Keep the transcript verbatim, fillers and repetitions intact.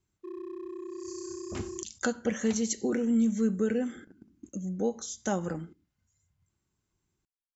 как проходить уровни выборы в бокс тавром